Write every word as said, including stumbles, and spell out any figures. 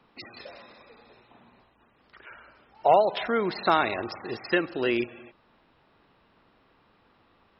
All true science is simply